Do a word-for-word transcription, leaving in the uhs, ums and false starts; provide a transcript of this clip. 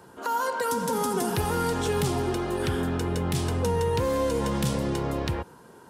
I don't wanna hurt you.